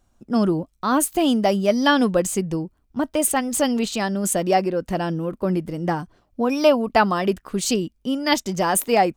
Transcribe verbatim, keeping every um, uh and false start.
ಹೋಟ್ಲೋರು ಆಸ್ಥೆಯಿಂದ ಎಲ್ಲನೂ ಬಡ್ಸಿದ್ದು ಮತ್ತೆ ಸಣ್ ಸಣ್ ವಿಷ್ಯನೂ ಸರ್ಯಾಗಿರೋ ಥರ ನೋಡ್ಕೊಂಡಿದ್ರಿಂದ ಒಳ್ಳೆ ಊಟ ಮಾಡಿದ್ ಖುಷಿ ಇನ್ನಷ್ಟ್ ಜಾಸ್ತಿ ಆಯ್ತು.